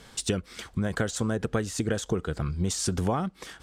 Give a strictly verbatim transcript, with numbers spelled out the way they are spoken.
У меня кажется, он на этой позиции играет сколько там? Месяца два.